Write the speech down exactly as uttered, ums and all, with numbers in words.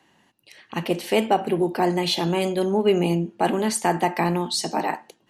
Aquest fet va provocar el naixement d'un moviment per un estat de Kano separat.